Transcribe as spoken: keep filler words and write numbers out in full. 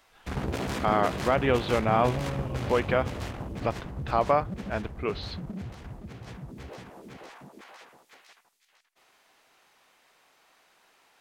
are Radio Jornal, Troika, Tava and Plus.